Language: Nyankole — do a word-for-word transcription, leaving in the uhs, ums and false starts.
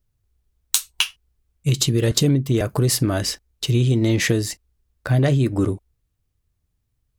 Ekibira ky'emiti ya Krismas kiri haihi n'enshozi kandi ahaiguru